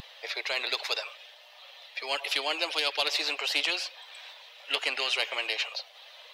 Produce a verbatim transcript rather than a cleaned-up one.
if you're trying to look for them. If you want, if you want them for your policies and procedures, look in those recommendations.